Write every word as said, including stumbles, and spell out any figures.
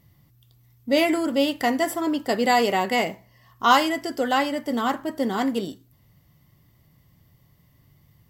வேளூர் வே கந்தசாமி கவிராயராக ஆயிரத்து தொள்ளாயிரத்து நாற்பத்து நான்கில்